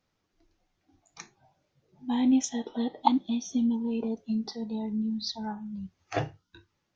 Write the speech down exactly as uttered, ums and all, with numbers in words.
Many settled and assimilated into their new surroundings.